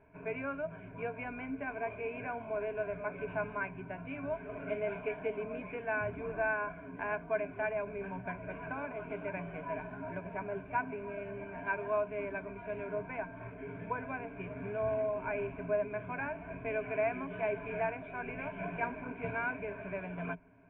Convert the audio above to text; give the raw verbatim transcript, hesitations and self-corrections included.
periodo y obviamente habrá que ir a un modelo de más quizás más equitativo en el que se limite la ayuda uh, por hectárea a un mismo perceptor, etcétera, etcétera. Lo que se llama el capping en algo de la Comisión Europea. Vuelvo a decir, no hay, se pueden mejorar, pero creemos que hay pilares sólidos que han funcionado y que se deben de mantener.